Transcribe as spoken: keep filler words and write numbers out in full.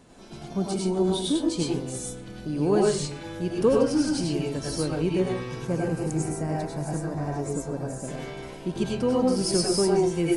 continuam sutis. E hoje, e todos os dias da sua vida, quero que a felicidade faça morada em seu coração. E que todos os seus sonhos e desejos